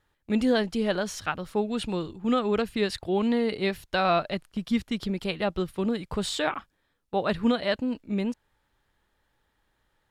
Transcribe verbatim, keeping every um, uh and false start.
Myndighederne de har ellers rettet fokus mod et hundrede og otteogfirs grunde efter, at de giftige kemikalier er blevet fundet i Korsør, hvor et hundrede og atten mennesker